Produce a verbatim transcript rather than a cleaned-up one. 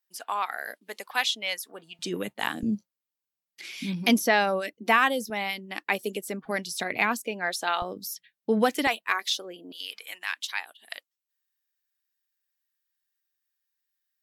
are. But the question is, what do you do with them? Mm-hmm. And so that is when I think it's important to start asking ourselves, well, what did I actually need in that childhood?